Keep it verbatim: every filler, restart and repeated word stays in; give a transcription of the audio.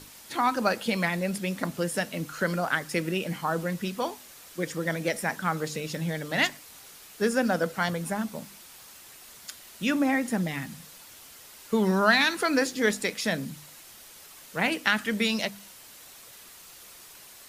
talk about Caymanians being complicit in criminal activity and harboring people, which we're going to get to that conversation here in a minute. This is another prime example. You married a man who ran from this jurisdiction, right? After being a